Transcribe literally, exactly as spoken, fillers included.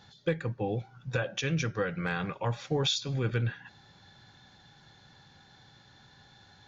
despicable that gingerbread men are forced to live in